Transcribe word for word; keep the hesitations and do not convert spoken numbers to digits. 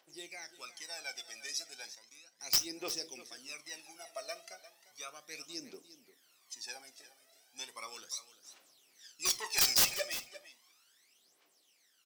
llega a cualquiera de las dependencias de la alcaldía haciéndose acompañar de alguna palanca, ya va perdiendo. Sinceramente, no le para bolas. Y es porque sencillamente